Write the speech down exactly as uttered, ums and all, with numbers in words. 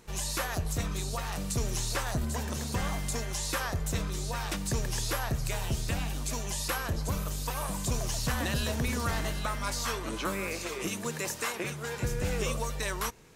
Two shots, tell me why. Two shots, what the fuck? Two shots, tell me why. Two shots, goddamn. Two shots, what the fuck? Two shots. Now let me ride it by my shoulder. He with that stamp, he work that roof.